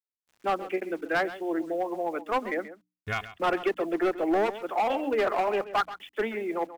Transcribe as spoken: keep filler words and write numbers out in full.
Nou, dan kan de bedrijfsvoering morgen gewoon weer terugnemen. Ja. Maar het gaat om de grote loods met al die, al die pakken strien op